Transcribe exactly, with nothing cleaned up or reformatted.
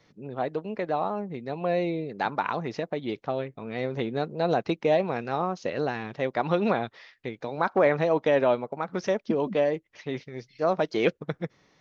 phải đúng cái đó thì nó mới đảm bảo, thì sếp phải duyệt thôi. Còn em thì nó nó là thiết kế mà nó sẽ là theo cảm hứng mà, thì con mắt của em thấy ok rồi mà con mắt của sếp chưa ok thì nó phải chịu.